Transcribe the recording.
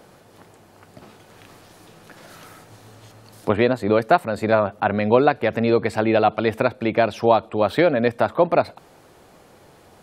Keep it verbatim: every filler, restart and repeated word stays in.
Pues bien, ha sido esta Francina Armengol la que ha tenido que salir a la palestra a explicar su actuación en estas compras.